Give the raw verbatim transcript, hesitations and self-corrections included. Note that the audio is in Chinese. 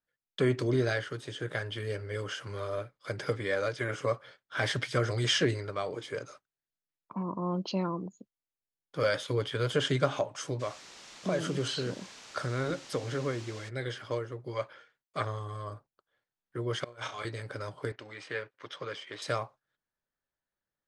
对于独立来说，其实感觉也没有什么很特别的，就是说还是比较容易适应的吧，我觉得。哦哦，这样子。对，所以我觉得这是一个好处吧。坏处嗯，就是是。可能总是会以为那个时候如果，呃，如果稍微好一点，可能会读一些不错的学校。